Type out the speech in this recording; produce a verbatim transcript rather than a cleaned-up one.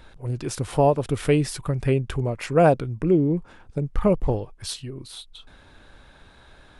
When it is the thought of the face to contain too much red and blue, then purple is used.